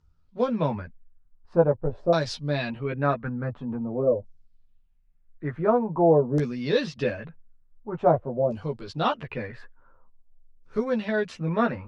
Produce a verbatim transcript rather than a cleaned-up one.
"One moment," said a precise man who had not been mentioned in the will. "If young Gore really is dead, which I for one hope is not the case, who inherits the money?"